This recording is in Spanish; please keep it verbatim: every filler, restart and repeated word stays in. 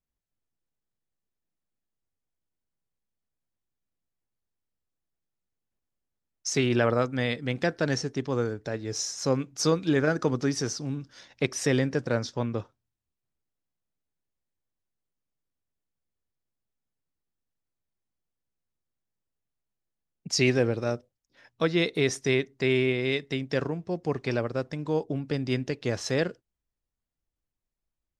Sí, la verdad me, me encantan ese tipo de detalles. Son, son, le dan, como tú dices, un excelente trasfondo. Sí, de verdad. Oye, este, te, te interrumpo porque la verdad tengo un pendiente que hacer.